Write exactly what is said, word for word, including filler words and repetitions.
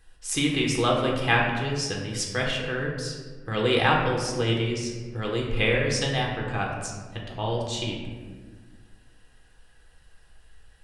See these lovely cabbages and these fresh herbs? Early apples, ladies, early pears and apricots, and all cheap.